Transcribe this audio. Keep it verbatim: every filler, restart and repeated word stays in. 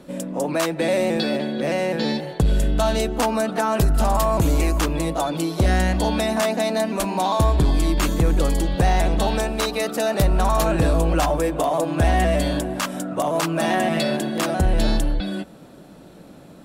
โอ้ไม่เบบี้เบบี้ตอนนี้ผมมันดาวหรือท้องมีแค่คุณในตอนที่แย่ผมไม่ให้ใครนั้นมามองดูอีผิดเดียวโดนกูแบงผมนั้นมีแค่เธอแน่นอนเรื่องของเราไปบอกแม่บอกแม่